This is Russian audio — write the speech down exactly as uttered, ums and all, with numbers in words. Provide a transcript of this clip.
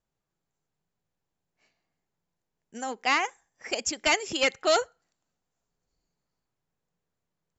ну ка хочу конфетку